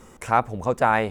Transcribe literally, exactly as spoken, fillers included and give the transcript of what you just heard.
ครับผมเข้าใจ